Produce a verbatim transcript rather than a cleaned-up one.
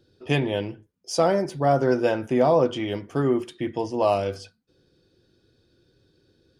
opinion, science rather than theology improved people's lives.